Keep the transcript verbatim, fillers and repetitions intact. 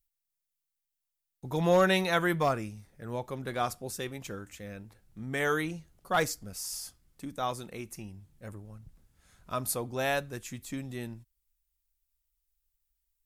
Well, good morning, everybody, and welcome to Gospel Saving Church, and Merry Christmas two thousand eighteen, everyone. I'm so glad that you tuned in